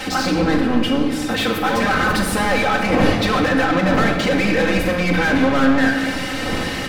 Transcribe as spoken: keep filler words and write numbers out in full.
I think you made the wrong choice. I should have. I don't know how to say. I think. Do you know what? I mean, they're very cute. Are these the new pair you're wearing now?